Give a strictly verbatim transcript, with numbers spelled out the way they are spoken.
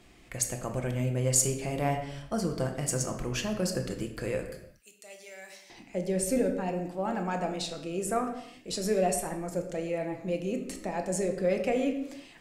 Kezdtek a Baranyai megyeszékhelyre, azóta ez az apróság az ötödik kölyök. Itt egy, egy szülőpárunk van, a Madame és a Géza, és az ő leszármazottai élnek még itt, tehát az ő kölykei.